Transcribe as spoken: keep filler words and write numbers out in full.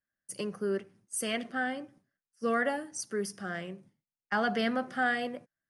include sand pine, Florida spruce pine, Alabama pine,